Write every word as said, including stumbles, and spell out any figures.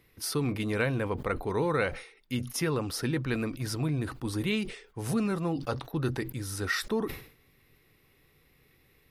лицом генерального прокурора и телом, слепленным из мыльных пузырей, вынырнул откуда-то из-за штор